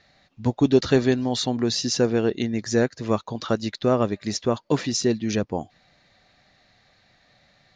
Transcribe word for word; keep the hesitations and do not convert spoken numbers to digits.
Beaucoup d'autres événements semblent aussi s'avérer inexacts, voire contradictoires avec l'histoire officielle du Japon.